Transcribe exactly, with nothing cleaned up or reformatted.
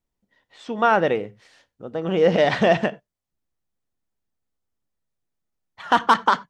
Su madre. No tengo ni idea.